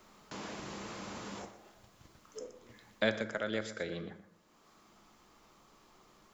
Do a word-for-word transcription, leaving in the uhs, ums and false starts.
Это королевское имя.